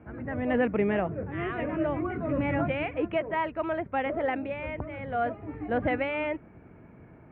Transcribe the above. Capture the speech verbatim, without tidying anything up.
A mí también es el primero. Ah, el segundo. Primero. ¿Sí? ¿Y qué tal? ¿Cómo les parece el ambiente, los, los eventos?